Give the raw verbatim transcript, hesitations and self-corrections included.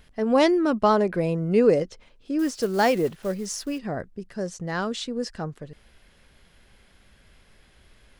And when Mabanagrain knew it, he was delighted for his sweetheart, because now she was comforted.